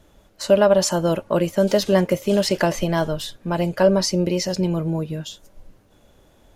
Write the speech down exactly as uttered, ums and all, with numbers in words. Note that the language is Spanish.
Sol abrasador, horizontes blanquecinos y calcinados, mar en calma sin brisas ni murmullos.